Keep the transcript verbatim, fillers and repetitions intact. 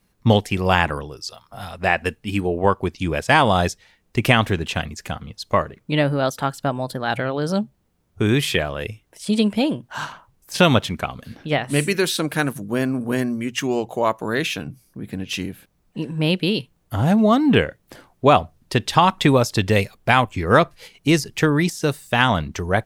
multilateralism, uh, that, that he will work with U S allies to counter the Chinese Communist Party. You know who else talks about multilateralism? Who, Shelley? Xi Jinping. So much in common. Yes. Maybe there's some kind of win-win mutual cooperation we can achieve. Maybe. I wonder. Well, to talk to us today about Europe is Teresa Fallon, director